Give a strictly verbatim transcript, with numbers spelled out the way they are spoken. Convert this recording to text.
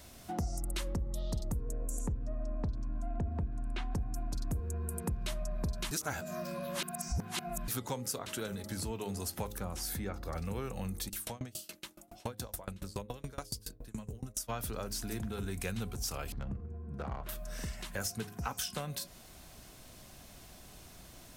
Willkommen zur aktuellen Episode unseres Podcasts vier acht drei null und ich freue mich heute auf einen besonderen Gast, den man ohne Zweifel als lebende Legende bezeichnen darf. Er ist mit Abstand